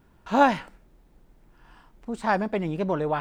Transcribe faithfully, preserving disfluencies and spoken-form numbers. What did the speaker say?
เฮ้ยผู้ชายไม่เป็นอย่างนี้กันหมดเลยวะ